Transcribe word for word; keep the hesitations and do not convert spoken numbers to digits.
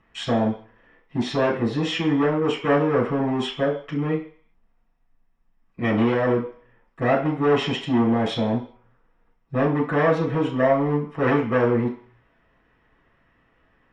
son, he said, is this your youngest brother of whom you spoke to me? And he added, God be gracious to you, my son. Then because of his longing for his brother, he